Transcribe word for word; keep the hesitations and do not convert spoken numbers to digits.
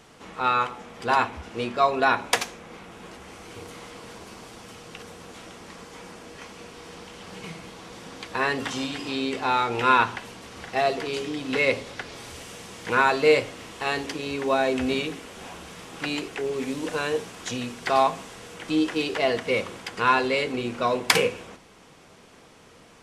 à, là ni câu là and g e a nga l e e le nga le n e y ni p o u n g có t e l te nga le ni câu te